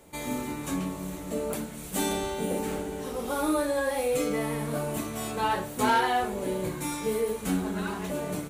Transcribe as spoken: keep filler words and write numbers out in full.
I wanna lay down by the fire with you.